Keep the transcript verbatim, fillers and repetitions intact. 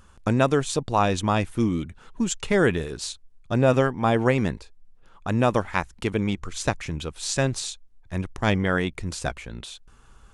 Another supplies my food, whose care it is. Another my raiment. Another hath given me perceptions of sense and primary conceptions.